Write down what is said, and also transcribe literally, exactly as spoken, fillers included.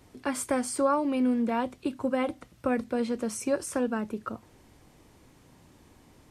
Està suaument ondat i cobert per vegetació selvàtica.